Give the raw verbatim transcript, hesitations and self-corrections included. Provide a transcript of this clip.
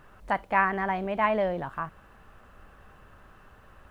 จัดการอะไรไม่ได้เลยเหรอคะ